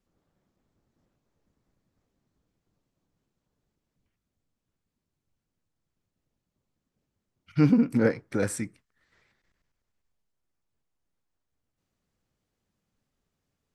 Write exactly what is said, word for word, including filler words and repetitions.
Ouais, classique.